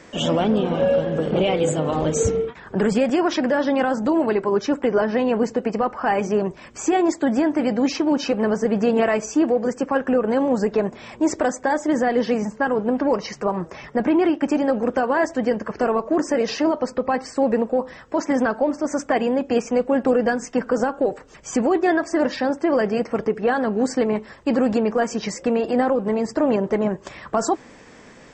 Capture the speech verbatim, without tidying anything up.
желание как бы реализовалось. Друзья девушек даже не раздумывали, получив предложение выступить в Абхазии. Все они студенты ведущего учебного заведения России в области фольклорной музыки. Неспроста связали жизнь с народным творчеством. Например, Екатерина Гуртовая, студентка второго курса, решила поступать в Собинку после знакомства со старинной песенной культурой донских казаков. Сегодня она в совершенстве владеет фортепиано, гуслями и другими классическими и народными инструментами.